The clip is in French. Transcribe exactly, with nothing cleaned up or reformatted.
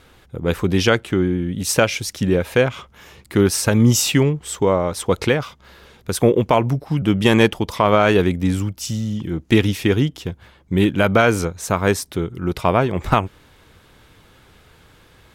bah, il faut déjà qu'il sache ce qu'il est à faire, que sa mission soit, soit claire. Parce qu'on on parle beaucoup de bien-être au travail avec des outils euh, périphériques, mais la base, ça reste le travail. On parle